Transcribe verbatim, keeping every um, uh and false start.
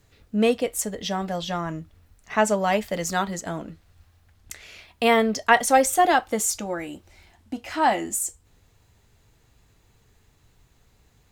make it so that Jean Valjean has a life that is not his own. And I, so I set up this story because